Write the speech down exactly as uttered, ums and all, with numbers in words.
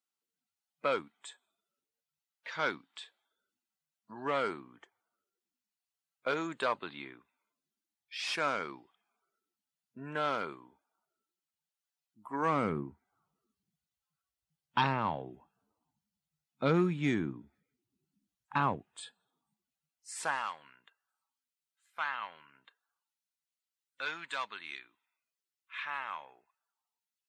boat, coat, road. O W, show, know, grow. Ow, O U, out. Sound, found. O W, how.